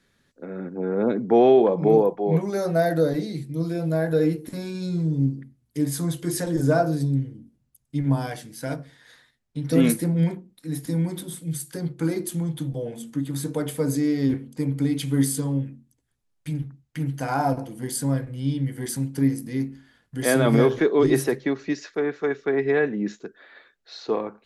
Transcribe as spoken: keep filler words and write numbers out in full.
Aham. Boa, boa, No, boa. no Leonardo aí, no Leonardo aí tem, eles são especializados em imagem, sabe? Então eles têm Sim. muito, eles têm muitos uns templates muito bons, porque você pode fazer template versão pin- pintado, versão anime, versão três D, É, versão não, meu, fe- o- esse realista. aqui eu fiz foi, foi, foi realista. Só